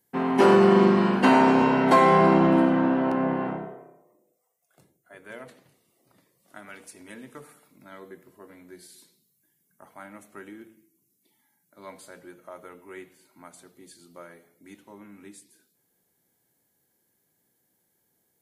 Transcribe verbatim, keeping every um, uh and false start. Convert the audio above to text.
Hi there, I'm Alexey Melnikov and I will be performing this Rachmaninoff prelude alongside with other great masterpieces by Beethoven, Liszt,